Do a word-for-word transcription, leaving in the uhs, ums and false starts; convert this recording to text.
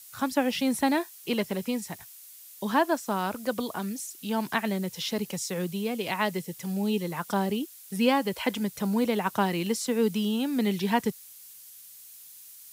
خمسة وعشرين سنة إلى ثلاثين سنة. وهذا صار قبل أمس يوم أعلنت الشركة السعودية لإعادة التمويل العقاري زيادة حجم التمويل العقاري للسعوديين من الجهات